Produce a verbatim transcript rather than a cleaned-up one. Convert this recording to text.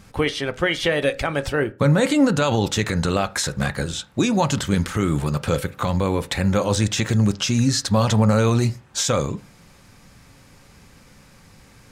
question. Appreciate it coming through. When making the double chicken deluxe at Macca's, we wanted to improve on the perfect combo of tender Aussie chicken with cheese, tomato and aioli. So